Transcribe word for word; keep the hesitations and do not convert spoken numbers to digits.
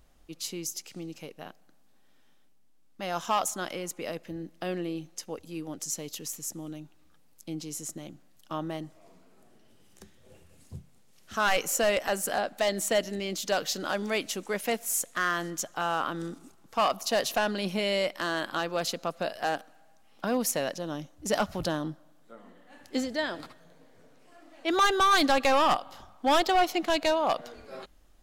We choose to communicate that. May our hearts and our ears be open only to what you want to say to us this morning. In Jesus' name, amen. Hi, so as uh, Ben said in the introduction, I'm Rachel Griffiths, and uh, I'm part of the church family here, and I worship up at, uh, I always say that, don't I? Is it up or down? Down. Is it down? In my mind, I go up. Why do I think I go up?